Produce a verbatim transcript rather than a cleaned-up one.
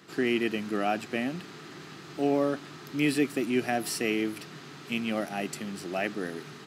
created in GarageBand, or music that you have saved in your iTunes library.